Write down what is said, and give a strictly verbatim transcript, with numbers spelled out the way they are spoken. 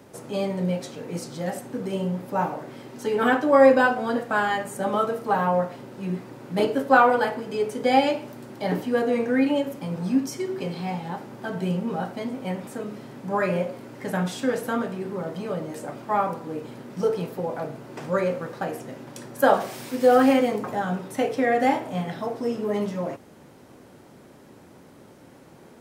in the mixture. It's just the bean flour. So you don't have to worry about going to find some other flour. You make the flour like we did today and a few other ingredients, and you too can have a bean muffin and some bread, because I'm sure some of you who are viewing this are probably looking for a bread replacement. So we go ahead and um, take care of that, and hopefully you enjoy.